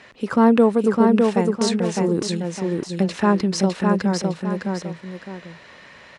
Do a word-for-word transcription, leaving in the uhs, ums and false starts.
He climbed over the climbed over the fence resolutely, and found himself in the garden.